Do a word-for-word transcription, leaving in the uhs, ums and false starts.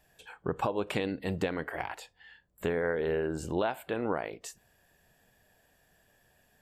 Republican and Democrat. There is left and right.